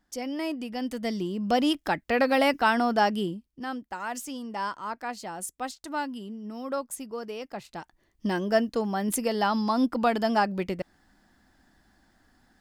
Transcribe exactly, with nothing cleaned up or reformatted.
ಚೆನ್ನೈ ದಿಗಂತದಲ್ಲಿ ಬರೀ ಕಟ್ಟಡಗಳೇ ಕಾಣೋದಾಗಿ ನಮ್ ತಾರ್ಸಿಯಿಂದ ಆಕಾಶ ಸ್ಪಷ್ಟವಾಗಿ ನೋಡೋಕ್ ಸಿಗೋದೇ ಕಷ್ಟ, ನಂಗಂತೂ ಮನ್ಸಿಗೆಲ್ಲ ಮಂಕ್ ಬಡ್ದಂಗ್ ಆಗ್ಬಿಟಿದೆ.